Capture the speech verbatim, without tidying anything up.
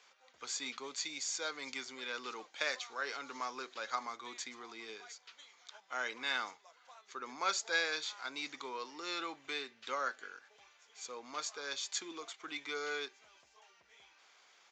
But see, goatee seven gives me that little patch right under my lip, like how my goatee really is. Alright, now, for the mustache, I need to go a little bit darker. So mustache two looks pretty good.